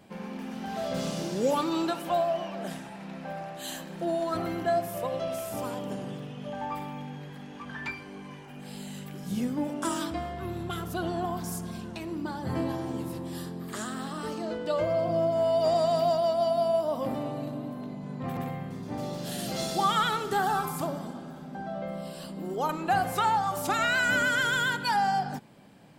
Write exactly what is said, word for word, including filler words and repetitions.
Wonderful, wonderful Father, you are marvelous in my life. I adore you. Wonderful, wonderful Father.